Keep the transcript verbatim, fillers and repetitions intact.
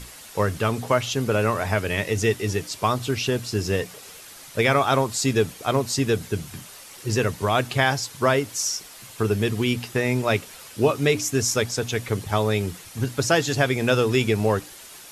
or a dumb question, but I don't have an answer. Is it is it sponsorships? Is it like I don't I don't see the I don't see the the is it a broadcast rights for the midweek thing? Like what makes this like such a compelling, besides just having another league and more